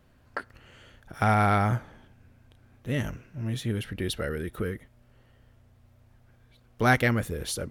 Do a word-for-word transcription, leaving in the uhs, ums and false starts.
Uh, damn. Let me see who it was produced by really quick. Black Amethyst.